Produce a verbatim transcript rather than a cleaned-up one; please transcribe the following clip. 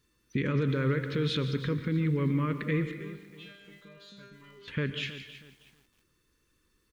The other directors of the company were Mark Avery and Hedge.